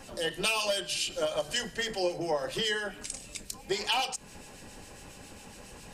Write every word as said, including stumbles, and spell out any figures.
acknowledge uh, a few people who are here. The out